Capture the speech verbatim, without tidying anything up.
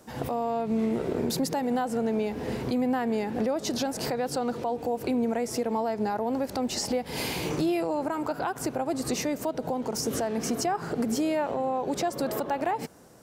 с местами, названными именами летчиц женских авиационных полков, именем Раисы Ермолаевны Ароновой в том числе. И в рамках акции проводится еще и фотоконкурс в социальных сетях, где участвуют фотографии.